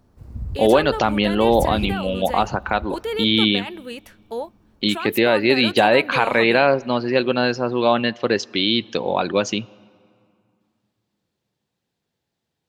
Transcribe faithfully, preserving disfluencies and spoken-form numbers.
O এজন্য bueno, también ভুটানের lo চাহিদা animó a অনুযায়ী sacarlo. অতিরিক্ত Y, bandwidth O ¿y qué te iba a decir? Y ya de ট্রান্সপন্ডারও দেওয়া হবে। carreras, no sé si alguna vez has jugado Need for Speed o algo así.